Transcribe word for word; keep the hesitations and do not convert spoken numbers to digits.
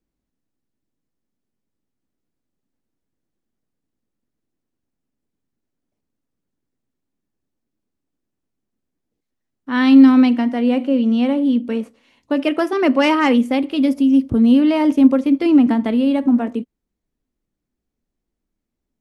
Ay, no, me encantaría que vinieras y pues cualquier cosa me puedes avisar que yo estoy disponible al cien por ciento y me encantaría ir a compartir